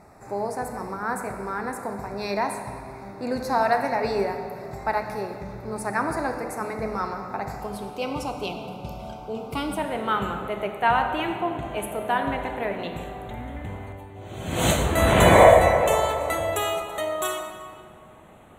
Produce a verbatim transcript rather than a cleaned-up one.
esposas, mamás, hermanas, compañeras y luchadoras de la vida, para que nos hagamos el autoexamen de mama, para que consultemos a tiempo. Un cáncer de mama detectado a tiempo es totalmente prevenible.